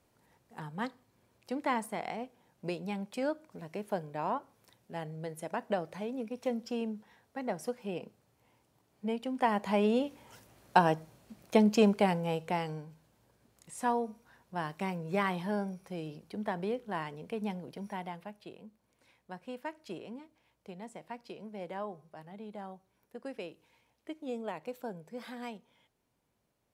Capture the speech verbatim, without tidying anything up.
à, mắt. Chúng ta sẽ bị nhăn trước là cái phần đó, là mình sẽ bắt đầu thấy những cái chân chim bắt đầu xuất hiện. Nếu chúng ta thấy uh, chân chim càng ngày càng sâu và càng dài hơn thì chúng ta biết là những cái nhăn của chúng ta đang phát triển. Và khi phát triển thì nó sẽ phát triển về đâu và nó đi đâu? Thưa quý vị, tất nhiên là cái phần thứ hai